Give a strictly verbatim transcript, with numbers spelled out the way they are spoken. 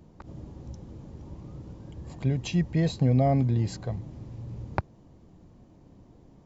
включи песню на английском